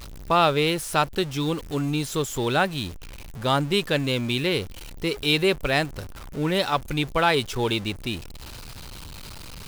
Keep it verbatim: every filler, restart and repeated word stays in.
भावे सत्त जून उन्नी सौ सोलां गी गांधी कन्नै मिले ते एह्‌दे परैंत्त उ'नें अपनी पढ़ाई छोड़ी दित्ती।